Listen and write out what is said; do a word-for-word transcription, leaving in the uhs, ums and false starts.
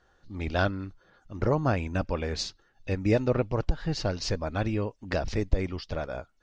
Milán, Roma y Nápoles, enviando reportajes al semanario "Gaceta Ilustrada".